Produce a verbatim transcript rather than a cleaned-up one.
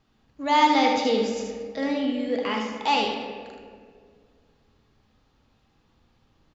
relatives, N U S A